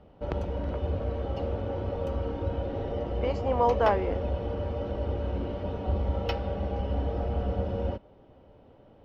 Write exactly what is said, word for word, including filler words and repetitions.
Песни Молдавии.